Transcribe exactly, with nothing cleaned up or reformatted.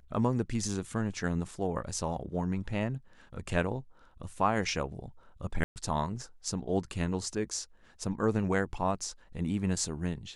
Among the pieces of furniture on the floor, I saw a warming pan, a kettle, a fire shovel, a pair of tongs, some old candlesticks, some earthenware pots, and even a syringe.